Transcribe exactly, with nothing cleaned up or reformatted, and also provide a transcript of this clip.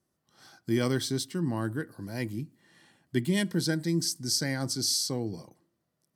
The other sister, Margaret or Maggie, began presenting the seances solo.